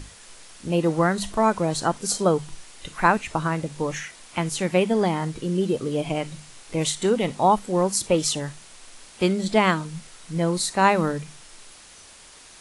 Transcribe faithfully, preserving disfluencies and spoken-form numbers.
made a worm's progress up the slope to crouch behind a bush and survey the land immediately ahead. There stood an off-world spacer, fins down, nose skyward.